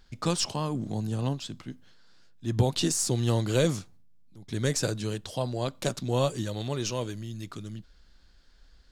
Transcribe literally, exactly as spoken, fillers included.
Écosse, je crois, ou en Irlande, je sais plus. Les banquiers se sont mis en grève. Donc les mecs, ça a duré trois mois, quatre mois. Et il y a un moment, les gens avaient mis une économie.